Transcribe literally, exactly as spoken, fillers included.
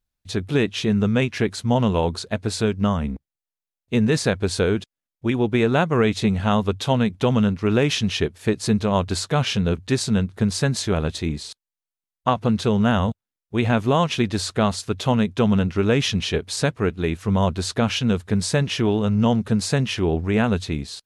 to Glitch in the Matrix Monologues Episode nine. In this episode, we will be elaborating how the tonic-dominant relationship fits into our discussion of dissonant consensualities. Up until now, we have largely discussed the tonic-dominant relationship separately from our discussion of consensual and non-consensual realities.